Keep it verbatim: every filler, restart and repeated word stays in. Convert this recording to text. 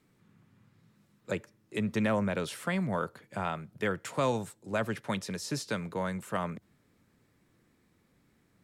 like in Donella Meadows' framework, um, there are twelve leverage points in a system going from